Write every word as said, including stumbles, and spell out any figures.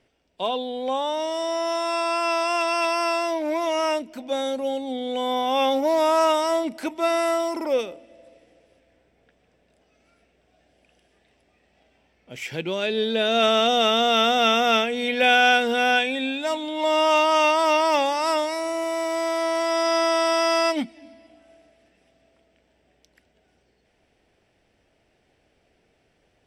الله أكبر الله أكبر أشهد أن لا إله إلا الله